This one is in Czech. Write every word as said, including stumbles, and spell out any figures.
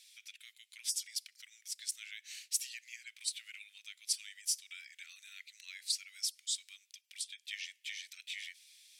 Já teďko jako cross-celý spektrum vždycky snaží z té jedné hry prostě vydolovat jako co nejvíc to jde, ideálně nějakým live service způsobem to prostě těžit, těžit a těžit.